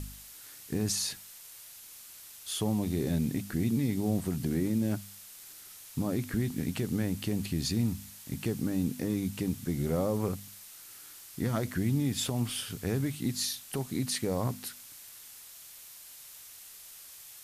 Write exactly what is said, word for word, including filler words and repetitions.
is sommige en ik weet niet, gewoon verdwenen. Maar ik weet niet, ik heb mijn kind gezien. Ik heb mijn eigen kind begraven. Ja, ik weet niet, soms heb ik iets, toch iets gehad.